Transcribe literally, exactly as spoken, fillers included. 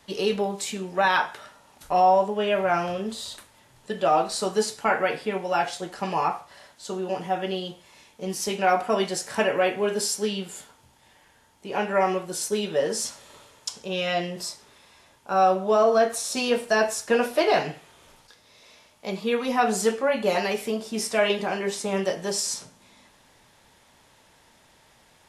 be able to wrap all the way around the dog. So this part right here will actually come off, so we won't have any insignia. I'll probably just cut it right where the sleeve, the underarm of the sleeve is. And uh, well, let's see if that's gonna fit him. And here we have Zipper again. I think he's starting to understand that this